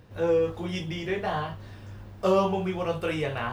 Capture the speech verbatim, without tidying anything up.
เออกูยินดีด้วยนะเออมึงมีวงดนตรีนะ